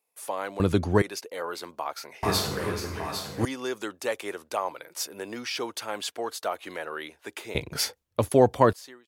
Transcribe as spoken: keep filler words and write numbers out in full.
Find one of the greatest eras in boxing history. Relive their decade of dominance in the new Showtime sports documentary, The Kings, a four-part series.